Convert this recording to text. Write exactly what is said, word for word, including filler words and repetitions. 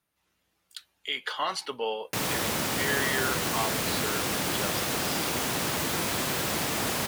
A constable is an inferior officer of justice.